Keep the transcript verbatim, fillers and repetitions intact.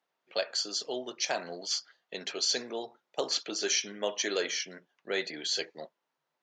Plexes all the channels into a single pulse position modulation radio signal.